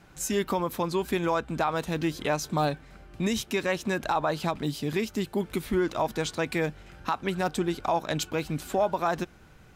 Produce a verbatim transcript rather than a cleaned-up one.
Ziel komme von so vielen Leuten. Damit hätte ich erstmal nicht gerechnet, aber ich habe mich richtig gut gefühlt auf der Strecke, habe mich natürlich auch entsprechend vorbereitet.